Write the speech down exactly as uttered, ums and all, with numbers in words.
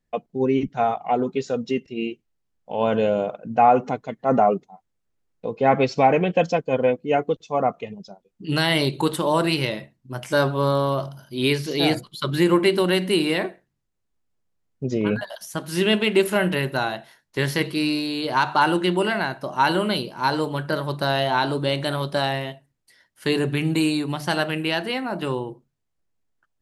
अब पूरी था, आलू की सब्जी थी, और अ, दाल था, खट्टा दाल था। तो क्या आप इस बारे में चर्चा कर रहे हो कि या कुछ और आप कहना चाह रहे नहीं, कुछ और ही है। मतलब अ, ये हो? ये अच्छा। सब सब्जी रोटी तो रहती ही है, जी। मगर सब्जी में भी डिफरेंट रहता है। जैसे कि आप आलू की बोले ना, तो आलू नहीं, आलू मटर होता है, आलू बैंगन होता है, फिर भिंडी, मसाला भिंडी आती है ना जो,